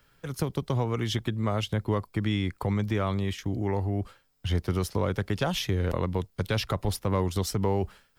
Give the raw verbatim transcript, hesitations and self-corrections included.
Hercov toto hovorí, že keď máš nejakú ako keby komediálnejšiu úlohu, že je to doslova aj také ťažšie, lebo tá ťažká postava už so sebou